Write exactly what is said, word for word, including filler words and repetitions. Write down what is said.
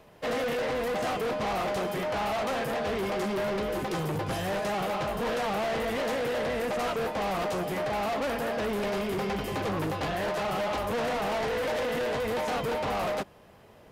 सब पाप मिटावन पैदा होया है सब पाप मिटावन पैदा होया है सब पाप